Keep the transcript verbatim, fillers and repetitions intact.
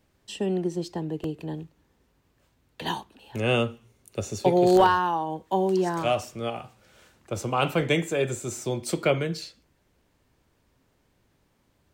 schönen Gesichtern begegnen. Glaub mir. Ja, das ist wirklich oh, so. Wow. Oh ja. Das ist krass, ne? Dass du am Anfang denkst, ey, das ist so ein Zuckermensch.